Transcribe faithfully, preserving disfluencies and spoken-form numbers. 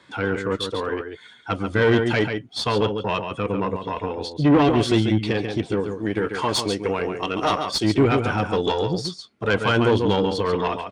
entire short story, have a very tight, solid plot without a lot of plot holes. You obviously you can't keep the reader constantly going on and up, so you do have to have the lulls, but I find those lulls are a lot